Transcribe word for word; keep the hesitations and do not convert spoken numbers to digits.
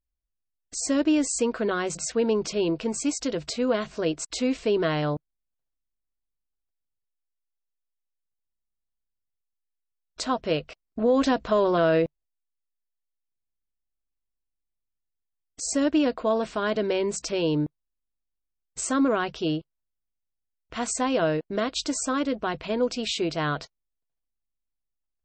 Serbia's synchronized swimming team consisted of two athletes, two female. Topic: Water polo. Serbia qualified a men's team. Sumariki. Paseo, match decided by penalty shootout.